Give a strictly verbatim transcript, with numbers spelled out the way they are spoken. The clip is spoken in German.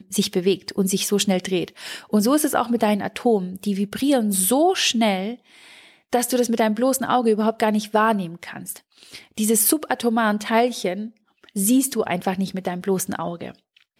sich bewegt und sich so schnell dreht. Und so ist es auch mit deinen Atomen. Die vibrieren so schnell, dass du das mit deinem bloßen Auge überhaupt gar nicht wahrnehmen kannst. Diese subatomaren Teilchen siehst du einfach nicht mit deinem bloßen Auge.